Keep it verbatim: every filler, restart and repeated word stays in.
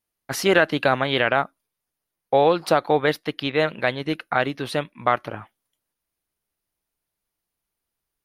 Hasieratik amaierara, oholtzako beste kideen gainetik aritu zen Bartra.